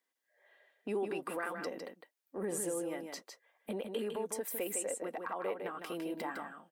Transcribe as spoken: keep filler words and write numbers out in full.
You will be grounded, resilient, and able to face it without it knocking you down.